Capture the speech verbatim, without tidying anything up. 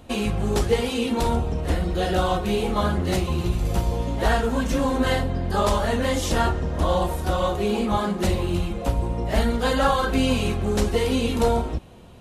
بوده ایم و انقلابی مانده ایم، در هجوم دائم شب آفتابی مانده ایم، انقلابی بوده ایم و